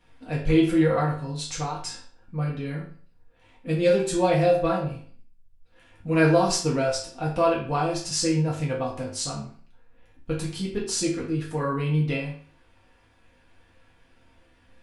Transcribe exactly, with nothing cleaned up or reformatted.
I paid for your articles, Trot, my dear, and the other two I have by me. When I lost the rest, I thought it wise to say nothing about that sum, but to keep it secretly for a rainy day.